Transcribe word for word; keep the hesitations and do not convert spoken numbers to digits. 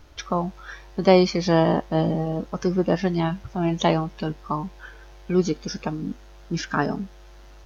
Wydaje się, że o tych wydarzeniach pamiętają tylko ludzie, którzy tam mieszkają.